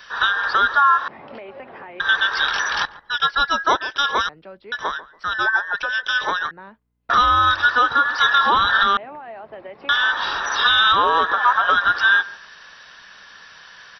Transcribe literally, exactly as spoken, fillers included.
未識睇人做主咩？係因為我仔仔知。